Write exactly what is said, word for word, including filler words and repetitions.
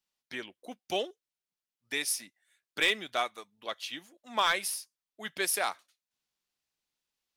pelo cupom desse prêmio da, do ativo mais o I P C A.